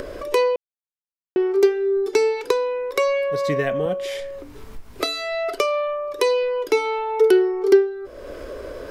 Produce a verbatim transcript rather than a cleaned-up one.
Let's do that much.